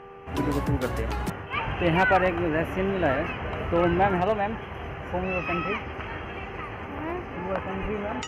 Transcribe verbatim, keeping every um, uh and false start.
Video को शुरू करते हैं। तो यहाँ पर एक वैक्सीन मिला है। तो ma'am, hello ma'am, from your country? Your country ma'am?